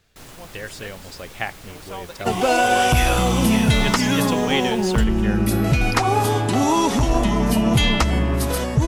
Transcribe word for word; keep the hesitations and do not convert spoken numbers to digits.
dare say, almost like hackneyed way of telling a story. It's, it's a way to insert a character.